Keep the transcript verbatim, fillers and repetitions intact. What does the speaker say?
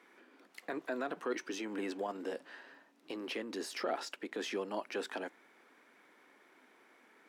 And and that approach presumably is one that engenders trust, because you're not just kind of